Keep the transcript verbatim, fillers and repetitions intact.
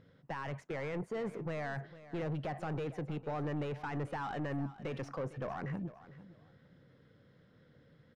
bad experiences where, you know, he gets on dates with people and then they find this out and then they just close the door on him.